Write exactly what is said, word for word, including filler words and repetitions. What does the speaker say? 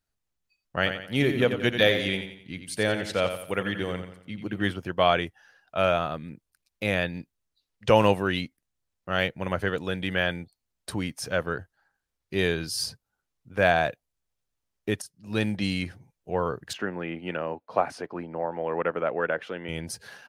right? You, you have a good day eating, you stay on your stuff, whatever you're doing, eat what agrees with your body, um, and don't overeat, right? One of my favorite Lindy Man tweets ever is that it's Lindy or extremely, you know, classically normal or whatever that word actually means.